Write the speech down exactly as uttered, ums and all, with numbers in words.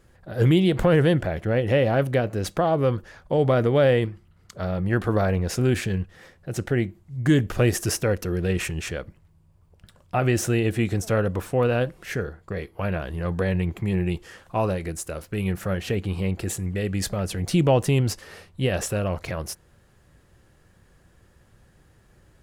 Immediate point of impact, right? Hey, I've got this problem. Oh, by the way, um, you're providing a solution. That's a pretty good place to start the relationship. Obviously, if you can start it before that, sure, great. Why not? You know, branding, community, all that good stuff. Being in front, shaking hand, kissing babies, sponsoring T-ball teams. Yes, that all counts.